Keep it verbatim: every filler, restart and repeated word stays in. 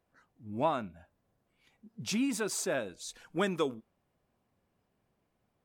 one. Jesus says, when the